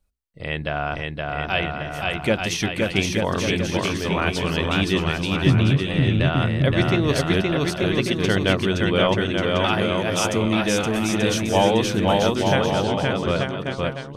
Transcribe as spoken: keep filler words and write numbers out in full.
And uh, and uh, I, I, I got the sugar cane farm and the last one I needed, I needed, needed, and uh, everything looks good. I think it turned out really well. I still need a dish walls and walls, but but